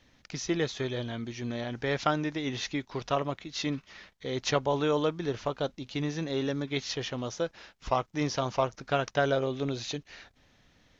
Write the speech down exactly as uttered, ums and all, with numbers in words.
etkisiyle söylenen bir cümle. Yani beyefendi de ilişkiyi kurtarmak için e, çabalıyor olabilir. Fakat ikinizin eyleme geçiş aşaması farklı insan, farklı karakterler olduğunuz için